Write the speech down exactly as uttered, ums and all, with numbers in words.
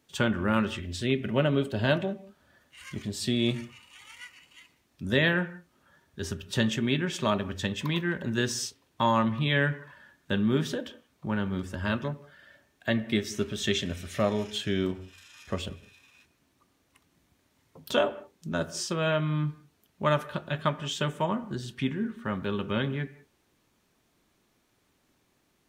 turned around, as you can see. But when I move the handle, you can see there is a potentiometer, sliding potentiometer, and this arm here then moves it when I move the handle and gives the position of the throttle to ProSim. So that's um, what I've accomplished so far. This is Peter from Build a Boeing.